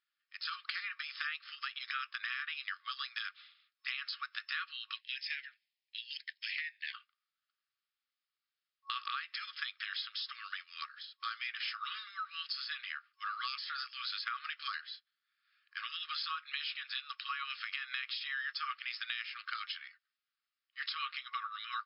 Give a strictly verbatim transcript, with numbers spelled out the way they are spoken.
It's okay to be thankful that you got the natty and you're willing to dance with the devil, but let's have a look ahead now. Uh, I do think there's some stormy waters. I mean, if Sharon Moore waltzes in here with a roster that loses how many players? And all of a sudden Michigan's in the playoff again next year, you're talking he's the national coach of the year. You're talking about a remarkable